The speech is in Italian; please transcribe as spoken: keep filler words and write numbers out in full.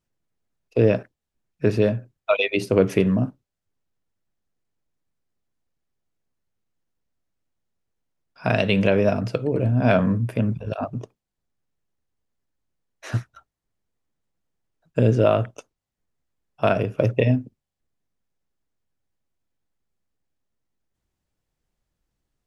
Sì, sì, sì. Avevi visto quel film? Eh, eri in gravidanza pure, è un film pesante. Esatto. Vai, fai te.